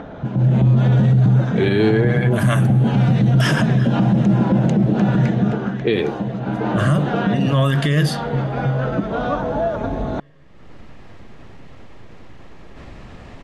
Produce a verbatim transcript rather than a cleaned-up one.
Eh. Ajá. Eh. Ajá. No, ¿de qué es?